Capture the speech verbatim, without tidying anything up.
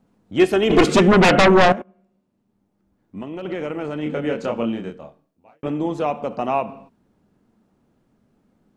ये शनि वृश्चिक में बैठा हुआ है, मंगल के घर में शनि कभी अच्छा फल नहीं देता। भाई बंधुओं से आपका तनाव